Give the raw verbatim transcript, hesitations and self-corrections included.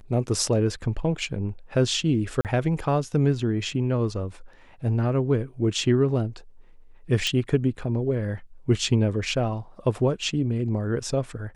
not the slightest compunction has she for having caused the misery she knows of, and not a whit would she relent, if she could become aware, which she never shall, of what she made Margaret suffer.